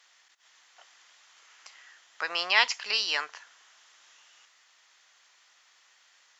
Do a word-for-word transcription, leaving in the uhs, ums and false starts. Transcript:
поменять клиент